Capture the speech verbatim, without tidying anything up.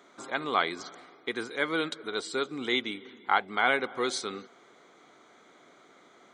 is analyzed, it is evident that a certain lady had married a person